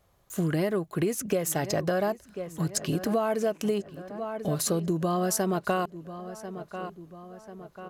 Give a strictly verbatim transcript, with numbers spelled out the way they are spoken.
फुडें रोखडीच गॅसाच्या दरांत अचकीत वाड जातली असो दुबाव आसा म्हाका.